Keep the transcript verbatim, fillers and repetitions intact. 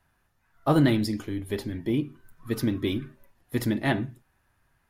Other names include vitamin B, vitamin B, vitamin M,